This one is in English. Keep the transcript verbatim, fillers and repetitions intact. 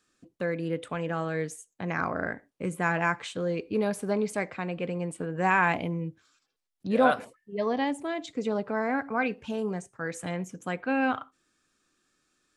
thirty to twenty dollars an hour. Is that actually, you know, so then you start kind of getting into that and you yeah. don't feel it as much because you're like, oh, I'm already paying this person. So it's like, oh,